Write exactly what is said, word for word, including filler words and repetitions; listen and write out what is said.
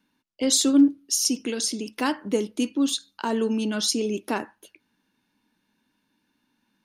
És un ciclosilicat del tipus aluminosilicat.